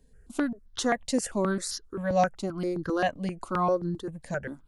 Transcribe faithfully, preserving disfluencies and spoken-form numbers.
Clifford checked his horse reluctantly and gladly crawled into the cutter.